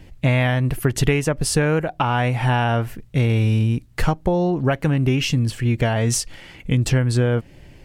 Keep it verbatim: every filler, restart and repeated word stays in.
And for today's episode, I have a couple recommendations for you guys in terms of